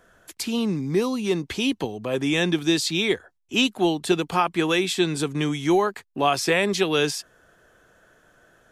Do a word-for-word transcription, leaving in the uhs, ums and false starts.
fifteen million people by the end of this year, equal to the populations of New York, Los Angeles,